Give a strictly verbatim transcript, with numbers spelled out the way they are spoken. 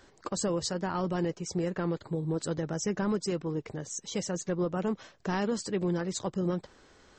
კოსოვოსა და ალბანეთის მიერ გამოთქმულ მოწოდებაზე გამოძიებულ იქნას შესაძლებლობა, რომ გაეროს ტრიბუნალის ყოფილმა